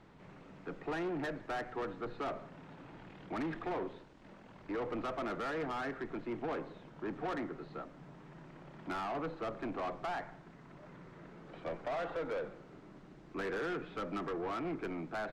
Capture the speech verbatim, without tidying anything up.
The plane heads back towards the sub. When he's close, he opens up on a very high-frequency voice, reporting to the sub. Now the sub can talk back. So far, so good. Later, sub number one can pass